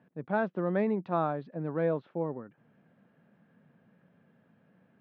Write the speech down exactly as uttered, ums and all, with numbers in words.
They passed the remaining ties and the rails forward.